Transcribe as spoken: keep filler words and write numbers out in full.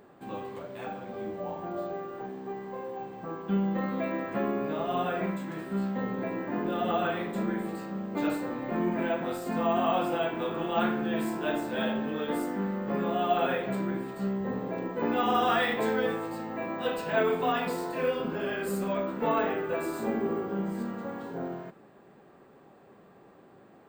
Look wherever you want. Night drift, night drift, just the moon and the stars and the blackness that's endless. Night drift, night drift, the terrifying stillness or quiet that soothes.